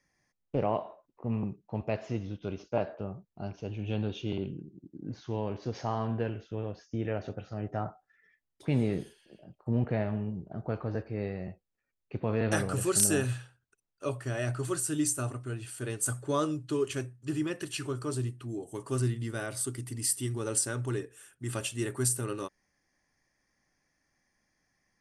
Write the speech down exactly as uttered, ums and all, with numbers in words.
però con, con pezzi di tutto rispetto, anzi aggiungendoci il, il suo, il suo sound, il suo stile, la sua personalità. Quindi comunque è un, è un qualcosa che, che può avere Ecco, valore, secondo me. forse... Ok, ecco, forse lì sta proprio la differenza. Quanto... Cioè, devi metterci qualcosa di tuo, qualcosa di diverso che ti distingua dal sample e mi faccia dire questa è una